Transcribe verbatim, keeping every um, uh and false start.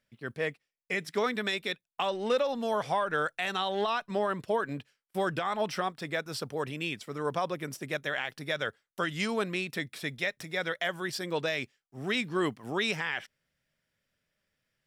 your pick. It's going to make it a little more harder and a lot more important for Donald Trump to get the support he needs, for the Republicans to get their act together, for you and me to, to get together every single day, regroup, rehash,